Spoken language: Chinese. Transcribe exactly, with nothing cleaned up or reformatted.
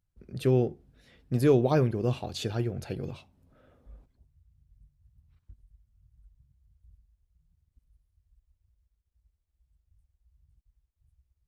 就你只有蛙泳游得好，其他泳才游得好。